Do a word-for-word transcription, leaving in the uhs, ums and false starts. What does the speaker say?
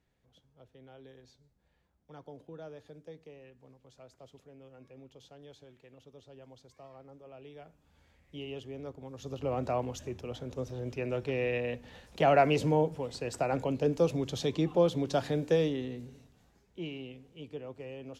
Pues, al final es una conjura de gente que bueno, pues ha estado sufriendo durante muchos años el que nosotros hayamos estado ganando la Liga y ellos viendo cómo nosotros levantábamos títulos. Entonces entiendo que, que ahora mismo pues estarán contentos muchos equipos, mucha gente y, y, y creo que nosotros